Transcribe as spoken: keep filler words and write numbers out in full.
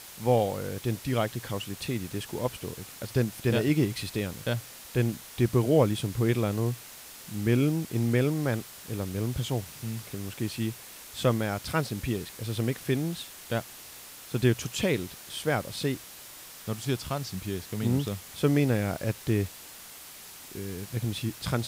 hvor øh, den direkte kausalitet i det skulle opstå. Ikke? Altså den, den ja. er ikke eksisterende. Ja. Den, det beror ligesom på et eller andet mellem, en mellemmand, eller mellemperson, mm. kan man måske sige, som er transempirisk, altså som ikke findes. Ja. Så det er jo totalt svært at se. Når du siger transempirisk, hvad mener mm. du så? Så mener jeg, at det, øh, hvad kan man sige, trans,